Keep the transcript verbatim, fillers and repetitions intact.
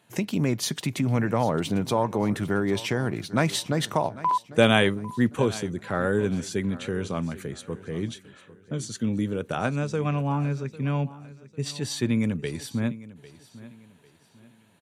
I think he made six thousand two hundred dollars, and it's all going to various charities. Nice, nice call. Then I reposted the card and the signatures on my Facebook page. I was just going to leave it at that. And as I went along, I was like, you know, it's just sitting in a basement.